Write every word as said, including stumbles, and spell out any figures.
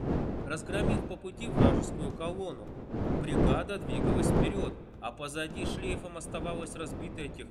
Разгромив по пути вражескую колонну, бригада двигалась вперед, а позади шлейфом оставалась разбитая техника.